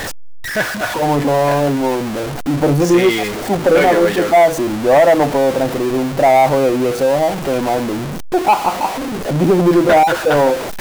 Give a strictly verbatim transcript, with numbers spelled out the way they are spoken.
Como todo el mundo. Y por eso sí, es supremamente fácil. Yo ahora no puedo transcribir un trabajo de diez hojas que me manden. diez minutos hace o